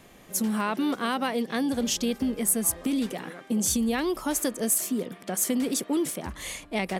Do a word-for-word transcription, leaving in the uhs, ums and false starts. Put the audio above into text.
zu haben, aber in anderen Städten ist es billiger. In Xinjiang kostet es viel. Das finde ich unfair, ärgert